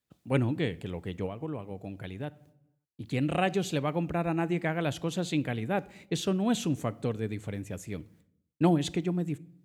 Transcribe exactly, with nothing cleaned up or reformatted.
Bueno, que, que lo que yo hago lo hago con calidad. ¿Y quién rayos le va a comprar a nadie que haga las cosas sin calidad? Eso no es un factor de diferenciación. No, es que yo me dif-